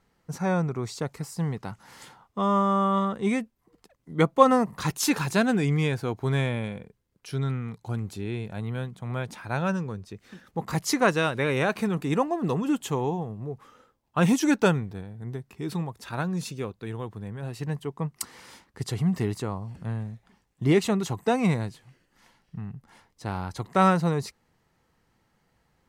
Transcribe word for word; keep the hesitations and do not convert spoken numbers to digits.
사연으로 시작했습니다. 어, 이게 몇 번은 같이 가자는 의미에서 보내주는 건지 아니면 정말 자랑하는 건지. 뭐 같이 가자, 내가 예약해 놓을게, 이런 거면 너무 좋죠. 뭐 아니 해주겠다는데 근데 계속 막 자랑식의 어떤 이런 걸 보내면 사실은 조금 그쵸, 힘들죠. 예. 리액션도 적당히 해야죠. 음. 자, 적당한 선을